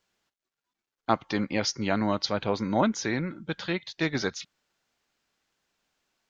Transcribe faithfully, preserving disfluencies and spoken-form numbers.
Ab dem ersten Januar zweitausendneunzehn beträgt der gesetzliche